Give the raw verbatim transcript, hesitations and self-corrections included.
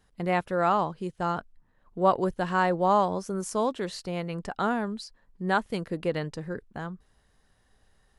And after all, he thought, what with the high walls and the soldiers standing to arms, nothing could get in to hurt them.